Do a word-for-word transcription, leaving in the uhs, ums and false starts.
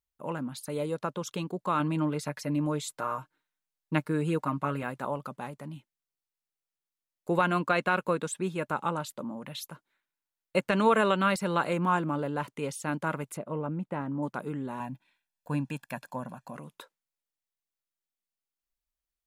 olemassa ja jota tuskin kukaan minun lisäkseni muistaa, näkyy hiukan paljaita olkapäitäni. Kuvan on kai tarkoitus vihjata alastomuudesta, että nuorella naisella ei maailmalle lähtiessään tarvitse olla mitään muuta yllään kuin pitkät korvakorut.